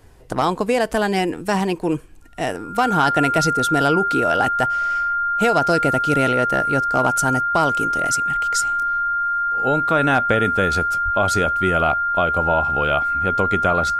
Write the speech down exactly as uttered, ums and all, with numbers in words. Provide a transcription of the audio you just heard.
Vai onko vielä tällainen vähän niin kuin vanha-aikainen käsitys meillä lukijoilla, että he ovat oikeita kirjailijoita, jotka ovat saaneet palkintoja esimerkiksi? On kai nämä perinteiset asiat vielä aika vahvoja. Ja toki tällaiset